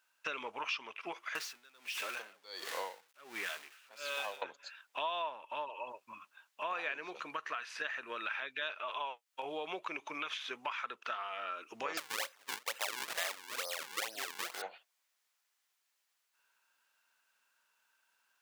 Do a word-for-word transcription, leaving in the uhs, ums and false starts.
انا ما بروحش مطروح بحس ان انا مشتغلها اه قوي يعني اه اه اه اه يعني ممكن بطلع الساحل ولا حاجه اه هو ممكن يكون نفس البحر بتاع الأبيض.